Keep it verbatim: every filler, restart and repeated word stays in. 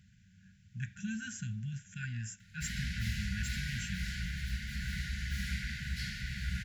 The causes of both fires are still under investigation.